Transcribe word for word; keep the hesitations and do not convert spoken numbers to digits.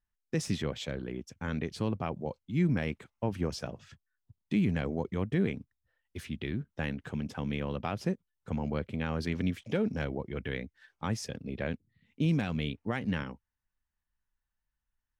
This is your show, Leeds, and it's all about what you make of yourself. Do you know what you're doing? If you do, then come and tell me all about it. Come on working hours, even if you don't know what you're doing. I certainly don't. Email me right now.